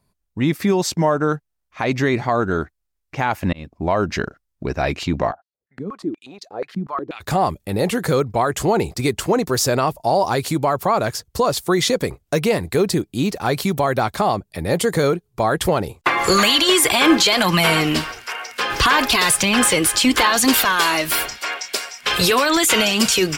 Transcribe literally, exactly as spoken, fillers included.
Refuel smarter, hydrate harder, caffeinate larger with I Q Bar. Go to eat I Q bar dot com and enter code B A R twenty to get twenty percent off all I Q Bar products plus free shipping. Again, go to eat I Q bar dot com and enter code B A R twenty. Ladies and gentlemen, podcasting since two thousand five. You're listening to